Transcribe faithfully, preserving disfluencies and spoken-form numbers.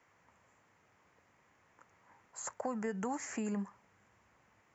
скуби ду фильм